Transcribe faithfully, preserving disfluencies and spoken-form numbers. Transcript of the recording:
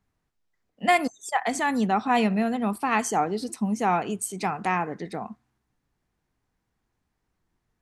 那你像像你的话，有没有那种发小，就是从小一起长大的这种？